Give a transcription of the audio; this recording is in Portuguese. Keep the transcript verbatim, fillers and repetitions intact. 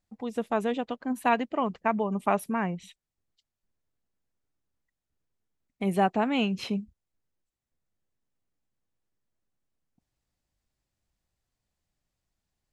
pus a fazer, eu já tô cansada e pronto, acabou, não faço mais. Exatamente.